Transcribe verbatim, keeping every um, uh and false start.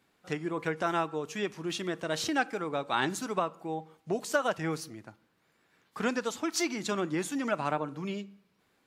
되기로 결단하고 주의 부르심에 따라 신학교를 가고 안수를 받고 목사가 되었습니다. 그런데도 솔직히 저는 예수님을 바라보는 눈이